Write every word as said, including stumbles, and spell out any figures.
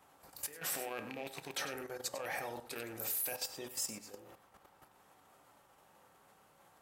Therefore, multiple tournaments are held during the festive season.